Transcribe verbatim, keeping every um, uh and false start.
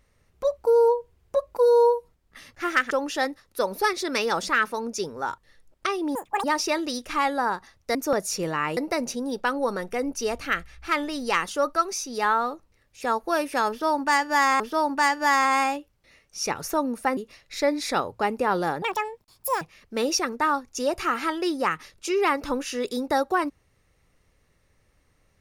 布咕布咕，哈哈，钟声总算是没有煞风景了。艾米要先离开了，等坐起来。等等，请你帮我们跟杰塔和莉亚说恭喜哦。小慧、小宋，拜拜，小宋，拜拜。小宋翻伸手关掉了闹钟。没想到杰塔和莉亚居然同时赢得冠军。